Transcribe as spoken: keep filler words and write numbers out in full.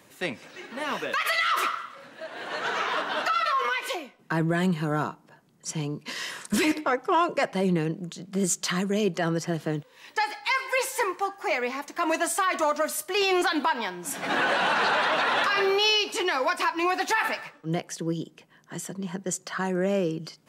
Think. Now then. That's enough! God almighty! I rang her up, saying, Vic, I can't get there, you know, this tirade down the telephone. Does every simple query have to come with a side order of spleens and bunions? I need to know what's happening with the traffic. Next week, I suddenly had this tirade